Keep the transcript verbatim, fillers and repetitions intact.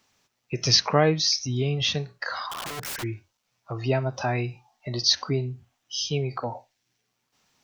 It describes the ancient country of Yamatai and its queen Himiko.